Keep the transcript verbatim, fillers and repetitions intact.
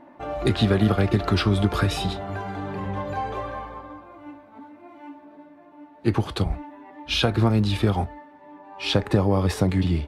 et qui va livrer quelque chose de précis. Et pourtant, chaque vin est différent, chaque terroir est singulier.